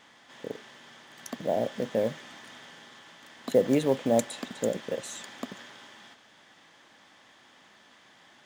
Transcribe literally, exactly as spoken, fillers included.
So that right there. So yeah, these will connect to like this.